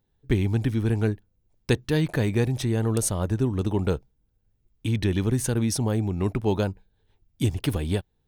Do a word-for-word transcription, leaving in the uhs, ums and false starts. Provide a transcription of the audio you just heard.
Payment വിവരങ്ങൾ തെറ്റായി കൈകാര്യം ചെയ്യാനുള്ള സാധ്യത ഉള്ളതുകൊണ്ട് ഈ ഡെലിവറി സർവീസുമായി മുന്നോട്ട് പോകാൻ എനിക്ക് വയ്യ.